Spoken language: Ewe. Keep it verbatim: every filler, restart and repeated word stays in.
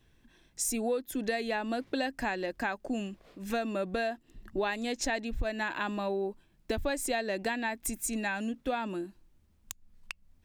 si wotu ɖe yame kple ka le ka kum ve me be wòanye tsaɖiƒe na amewo. Teƒe sia le Ghana titina nutoa me.